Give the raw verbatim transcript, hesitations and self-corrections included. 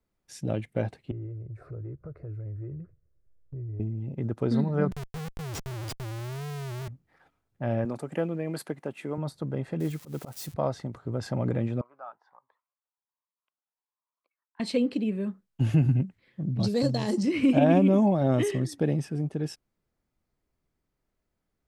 cidade perto aqui de Floripa, que é Joinville. E, e depois vamos uhum. ver. É, não tô criando nenhuma expectativa, mas tô bem feliz de poder participar, assim, porque vai ser uma grande novidade, sabe? Achei incrível. De verdade. É, não, é, são experiências interessantes.